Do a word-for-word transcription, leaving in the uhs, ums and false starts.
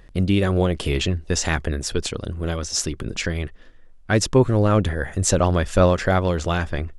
Indeed, on one occasion, this happened in Switzerland when I was asleep in the train. I had spoken aloud to her and set all my fellow travelers laughing.